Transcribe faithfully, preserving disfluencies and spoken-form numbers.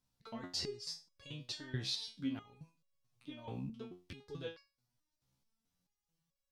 artists, painters, you know, you know, the people that